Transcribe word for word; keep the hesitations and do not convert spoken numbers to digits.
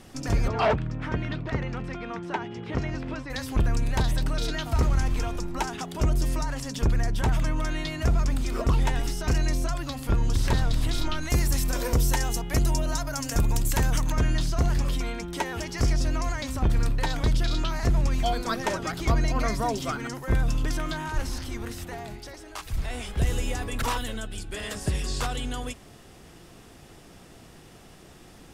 Oh. I need a bed and I'm taking no time. Your niggas pussy, that's one thing we not. Start clutching that fire when I get off the block. I pull up too fly, that's it dripping that drop. I've been running it up, I've been keeping them hands. If you sucking this up, we gon' fill them with shells. Catch my niggas, they stuck in themselves. I've been through a lot, but I'm never gon' tell. I'm running this show like I'm Keenan and Kel. They just catching on, I ain't talking them down. You ain't tripping my heaven when you oh been my god, like, I'm on a roll right now. Bitch on the hottest, just keep it a stack. Hey, lately I've been counting up these bands. Shawty know we